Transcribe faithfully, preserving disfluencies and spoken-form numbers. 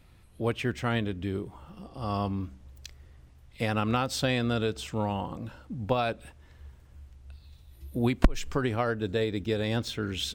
what you're trying to do. Um, and I'm not saying that it's wrong, but we pushed pretty hard today to get answers